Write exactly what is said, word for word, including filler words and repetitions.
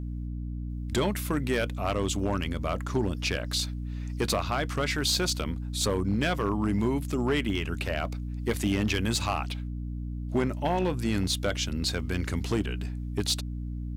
Don't forget Otto's warning about coolant checks. It's a high-pressure system, so never remove the radiator cap if the engine is hot. When all of the inspections have been completed, it's